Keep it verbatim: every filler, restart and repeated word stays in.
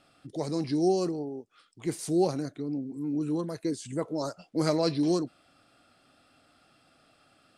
um cordão de ouro, o que for, né? Que eu não, não uso ouro, mas que se tiver com um relógio de ouro,